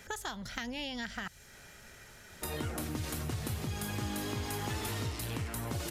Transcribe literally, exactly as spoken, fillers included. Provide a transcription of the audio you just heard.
ก็สองครั้งเองอะค่ะ